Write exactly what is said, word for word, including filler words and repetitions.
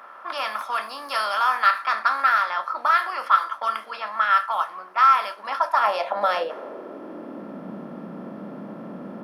เย็นคนยิ่งเยอะเรานัดกันตั้งนานแล้วคือบ้านกูอยู่ฝั่งทนกูยังมาก่อนมึงได้เลยกูไม่เข้าใจอะทำไม